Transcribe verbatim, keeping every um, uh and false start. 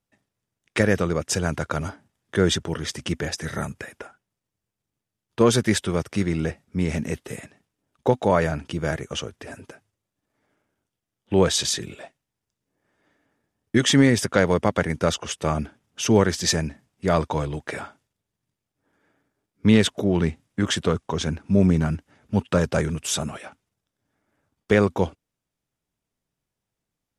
Kädet olivat selän takana, köysi puristi kipeästi ranteita. Toiset istuivat kiville miehen eteen. Koko ajan kivääri osoitti häntä. Lue se sille. Yksi miehistä kaivoi paperin taskustaan, suoristi sen ja alkoi lukea. Mies kuuli yksitoikkoisen muminan, mutta ei tajunnut sanoja. Pelko,